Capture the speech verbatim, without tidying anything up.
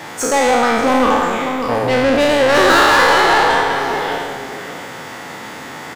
suka yang main piano katanya. Oh. Dan mungkin